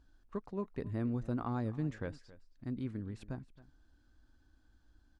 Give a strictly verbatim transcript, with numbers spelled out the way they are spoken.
Brooke looked at him with an eye of interest and even respect.